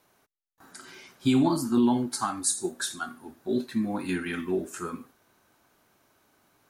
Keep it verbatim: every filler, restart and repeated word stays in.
He was the longtime spokesman of Baltimore area law firm.